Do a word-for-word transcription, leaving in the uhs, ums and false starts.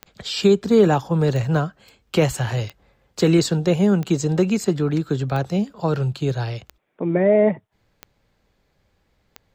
क्षेत्रीय इलाकों में रहना कैसा है? चलिए सुनते हैं उनकी जिंदगी से जुड़ी कुछ बातें और उनकी राय। तो मैं